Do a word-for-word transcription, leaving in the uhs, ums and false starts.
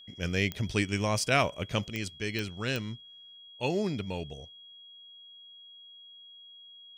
and they completely lost out. A company as big as R I M owned mobile.